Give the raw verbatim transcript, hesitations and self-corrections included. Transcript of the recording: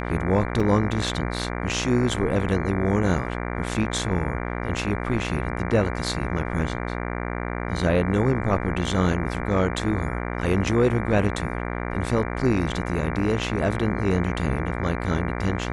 He had walked a long distance. Her shoes were evidently worn out, her feet sore, and she appreciated the delicacy of my presence. As I had no improper design with regard to her, I enjoyed her gratitude and felt pleased at the idea she evidently entertained of my kind attention.